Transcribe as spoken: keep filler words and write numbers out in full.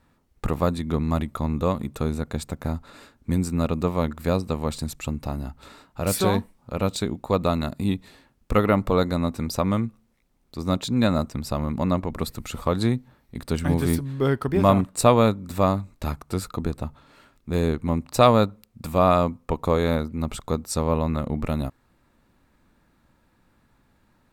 Prowadzi go Marie Kondo i to jest jakaś taka międzynarodowa gwiazda właśnie sprzątania, a raczej, raczej układania. I program polega na tym samym, to znaczy nie na tym samym. Ona po prostu przychodzi i ktoś a mówi, to jest kobieta? Mam całe dwa, tak, to jest kobieta, y, mam całe dwa pokoje na przykład zawalone ubrania.